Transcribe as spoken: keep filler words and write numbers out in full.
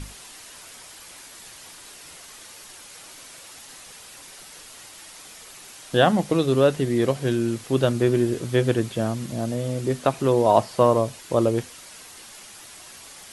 يا عم كله دلوقتي بيروح للفود اند بيفرج يا عم، يعني بيفتح له عصارة ولا بيفتح